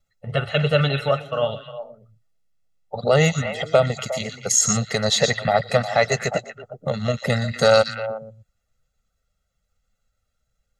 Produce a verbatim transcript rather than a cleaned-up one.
انت بتحب تعمل ايه في وقت فراغ؟ والله بحب أعمل كتير، بس ممكن أشارك معاك كام حاجة كده. ممكن أنت